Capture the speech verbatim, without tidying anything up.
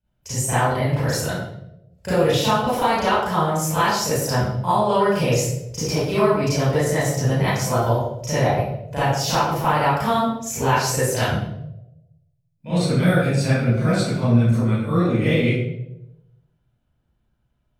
to sell in person. Go to shopify.com slash system, all lowercase, to take your retail business to the next level today. That's shopify.com slash system. Most Americans have been impressed upon them from an early age.